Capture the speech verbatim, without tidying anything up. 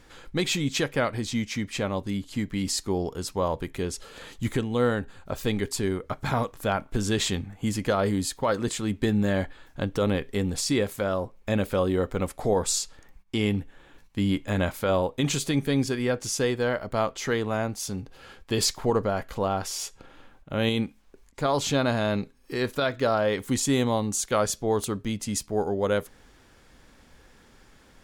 Make sure you check out his YouTube channel, the Q B School, as well, because you can learn a thing or two about that position. He's a guy who's quite literally been there and done it in the C F L, N F L Europe, and of course in the N F L. Interesting things that he had to say there about Trey Lance and this quarterback class. I mean, Kyle Shanahan, if that guy, if we see him on Sky Sports or B T Sport or whatever,